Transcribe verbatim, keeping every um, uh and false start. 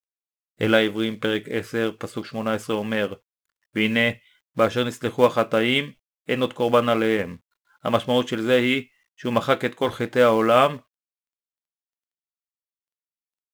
אל העברים פרק עשר פסוק שמונה עשרה אומר, והנה באשר נסלחו החטאים אין עוד קורבן עליהם. המשמעות של זה היא שהוא מחק את כל חטאי העולם